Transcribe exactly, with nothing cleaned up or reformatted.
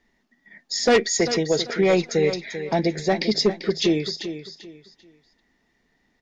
Soap City was created and executive produced.